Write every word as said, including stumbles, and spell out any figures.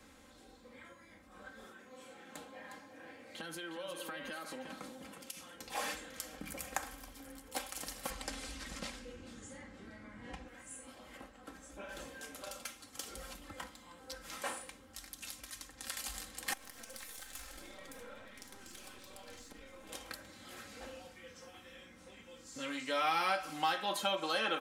Kansas City Royals, Frank Castle. Then we got Michael Toglea.